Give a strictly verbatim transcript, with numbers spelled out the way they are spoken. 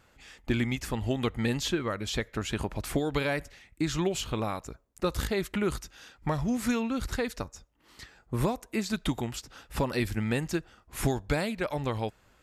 De limiet van honderd mensen, waar de sector zich op had voorbereid, is losgelaten. Dat geeft lucht. Maar hoeveel lucht geeft dat? Wat is de toekomst van evenementen voorbij de anderhalf?